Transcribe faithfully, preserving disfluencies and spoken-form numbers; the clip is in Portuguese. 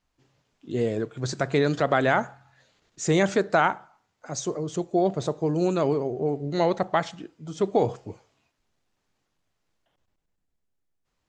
é, o que você está querendo trabalhar, sem afetar a sua, o seu corpo, a sua coluna ou, ou alguma outra parte de, do seu corpo.